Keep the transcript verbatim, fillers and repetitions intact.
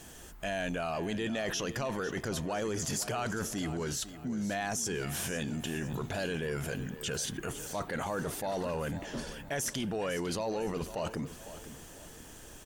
And uh, we didn't actually cover it because Wiley's discography was massive and repetitive and just fucking hard to follow. And Esky Boy was all over the fucking